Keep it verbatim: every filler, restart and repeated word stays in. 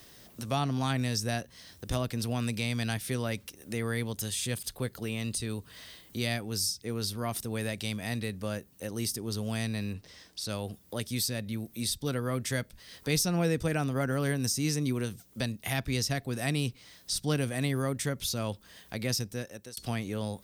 The bottom line is that the Pelicans won the game, and I feel like they were able to shift quickly into, yeah, it was it was rough the way that game ended, but at least it was a win. And so, like you said, you, you split a road trip. Based on the way they played on the road earlier in the season, you would have been happy as heck with any split of any road trip. So I guess at the, at this point, you'll